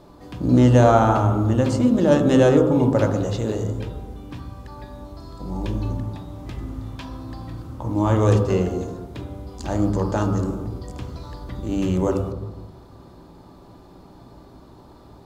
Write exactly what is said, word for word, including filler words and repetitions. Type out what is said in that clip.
Me la, me la, sí, me la, me la dio como para que la lleve de, como, un, como algo, este, algo importante, ¿no? Y bueno.